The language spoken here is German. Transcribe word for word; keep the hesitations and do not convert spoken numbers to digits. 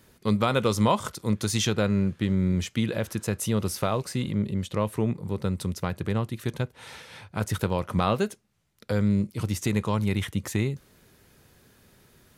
Und wenn er das macht, und das ist ja dann beim Spiel F C Z Sion das Foul gewesen, im, im Strafraum, wo dann zum zweiten Penalty geführt hat, hat sich der V A R gemeldet. Ähm, ich habe die Szene gar nicht richtig gesehen.